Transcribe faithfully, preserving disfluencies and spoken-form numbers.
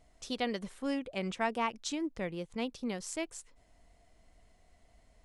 Teed under the Food and Drug Act, June thirtieth, nineteen oh six.